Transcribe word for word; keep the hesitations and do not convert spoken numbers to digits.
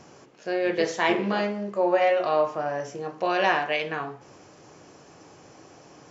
So you're the Simon Cowell of uh Singapore lah right now